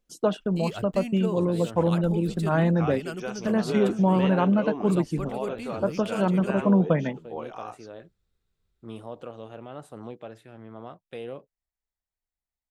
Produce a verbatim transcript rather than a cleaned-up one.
তো আসলে ఈ মশলাপাতি అద్దెంట్లో বলো বা స్మార్ట్ సরঞ্জাম హోమ్ যদি সে না ఫీచర్‌లు এনে দেয়, ఆయన তাহলে అనుకున్నదంతా সে ম মানে menos রান্নাটা broma, করবে son কিভাবে? todos los তার তো আসলে রান্না detalles করার কোনো upai নাই। muy parecido a él. Mis otros dos hermanos son muy parecidos a mi mamá, pero